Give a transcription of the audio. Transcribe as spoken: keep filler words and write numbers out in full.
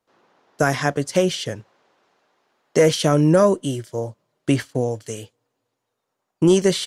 thy habitation. There shall no evil befall thee, neither